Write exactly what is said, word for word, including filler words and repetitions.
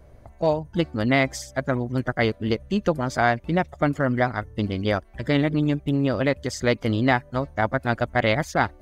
O click mo next at mapupunta kayo ulit dito kung saan pinapa-confirm lang ang pin ninyo. Lagay lang ninyo pin nyo ulit just like kanina, no? Dapat magkaparehas pa.